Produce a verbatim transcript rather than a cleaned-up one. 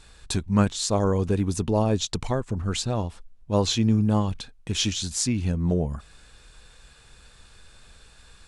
took much sorrow that he was obliged to part from herself, while she knew not if she should see him more.